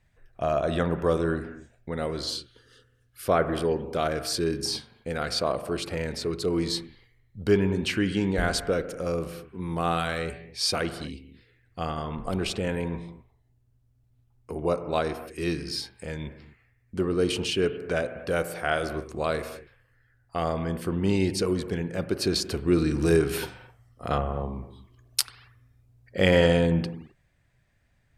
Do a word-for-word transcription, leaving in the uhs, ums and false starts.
Uh, a younger brother, when I was five years old, died of S I D S, and I saw it firsthand. So it's always been an intriguing aspect of my psyche, um, understanding what life is and the relationship that death has with life. Um, and for me, it's always been an impetus to really live. Um, and